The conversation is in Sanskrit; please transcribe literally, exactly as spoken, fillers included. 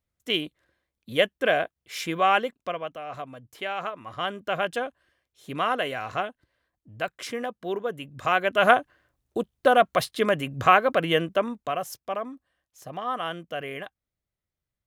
अस्ति यत्र शिवालिक्‌पर्वताः मध्याः महान्तः च हिमालयाः, दक्षिणपूर्वदिग्भागतः उत्तरपश्चिमदिग्भागपर्यन्तं परस्परं समानान्तरेण